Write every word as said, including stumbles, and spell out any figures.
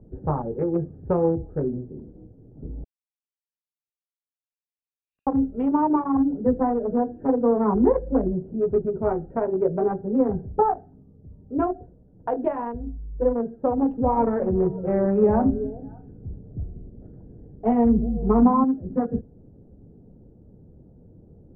side. It was so crazy. Um, me and my mom decided, okay, let's try to go around this way and see if we can try, try to get Vanessa here. But, nope. Again, there was so much water in this area. And my mom started